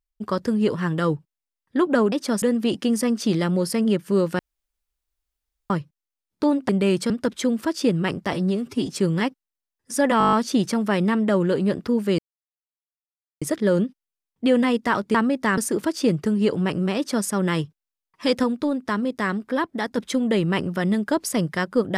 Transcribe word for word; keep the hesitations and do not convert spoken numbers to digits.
có thương hiệu hàng đầu. Lúc đầu cho đơn vị kinh doanh chỉ là một doanh nghiệp vừa và hỏi. Tool tiền đề chấm tập trung phát triển mạnh tại những thị trường ngách. Do đó chỉ trong vài năm đầu lợi nhuận thu về rất lớn. Điều này tạo tám mươi tám sự phát triển thương hiệu mạnh mẽ cho sau này. Hệ thống Tool tám mươi tám Club đã tập trung đẩy mạnh và nâng cấp sảnh cá cược